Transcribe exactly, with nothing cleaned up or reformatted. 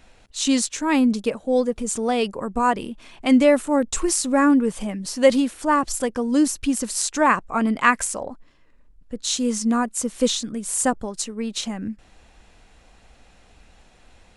She is trying to get hold of his leg or body, and therefore twists round with him so that he flaps like a loose piece of strap on an axle. But she is not sufficiently supple to reach him.